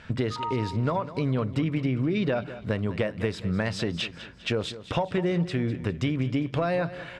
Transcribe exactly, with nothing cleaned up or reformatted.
disc is not in your D V D reader, then you'll get this message. Just pop it into the D V D player